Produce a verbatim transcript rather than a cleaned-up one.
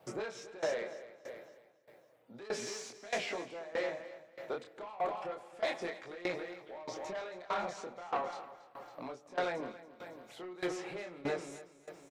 This day, this special day that God prophetically was telling us about and was telling through this hymn, this